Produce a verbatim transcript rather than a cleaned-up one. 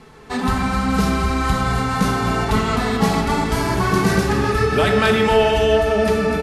Like mighty more